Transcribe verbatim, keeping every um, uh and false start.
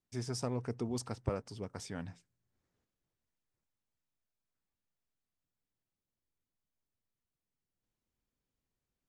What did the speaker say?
Si eso es algo que tú buscas para tus vacaciones.